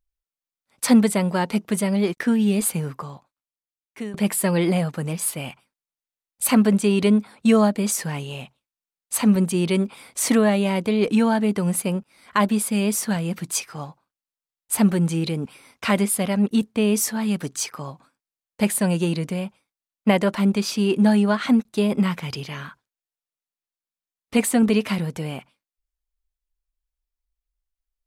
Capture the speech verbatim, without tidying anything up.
천부장과 백부장을 그 위에 세우고 그 백성을 내어보낼세. 삼분의 일은 요압의 수하에, 삼분의 일은 스루아의 아들 요압의 동생 아비새의 수하에 붙이고, 삼분의 일은 가드 사람 이때의 수하에 붙이고, 백성에게 이르되 나도 반드시 너희와 함께 나가리라. 백성들이 가로되